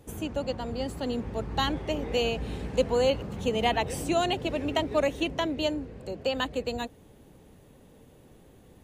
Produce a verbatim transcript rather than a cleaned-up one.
que también son importantes de, de poder generar acciones que permitan corregir también de temas que tengan